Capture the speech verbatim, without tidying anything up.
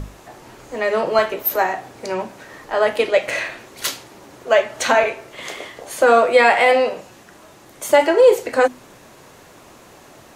and I don't like it flat, you know. I like it like like tight. So yeah, and secondly it's because